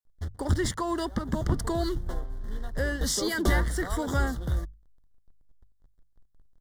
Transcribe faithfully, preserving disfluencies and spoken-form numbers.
Kortingscode op uh, bob punt com. Uh, C M dertig voor... Uh,